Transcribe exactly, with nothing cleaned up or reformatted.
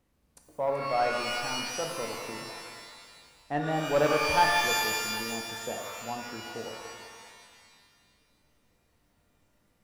followed by the pound subtotal key, and then whatever task location you want to set, one through four.